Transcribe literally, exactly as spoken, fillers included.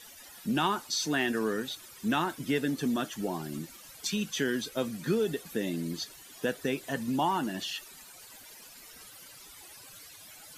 not slanderers, not given to much wine, teachers of good things, that they admonish